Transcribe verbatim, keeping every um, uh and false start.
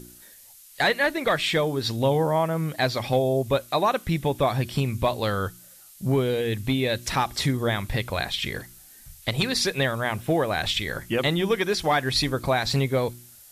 I, I think our show was lower on him as a whole, but a lot of people thought Hakeem Butler would be a top two round pick last year. And he was sitting there in round four last year. Yep. And you look at this wide receiver class and you go,